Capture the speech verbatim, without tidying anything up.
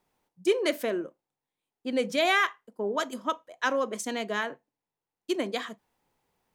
Dinne fello ina jeeya ko waɗi hoɓɓe aroɓe Sénégal ina njaha.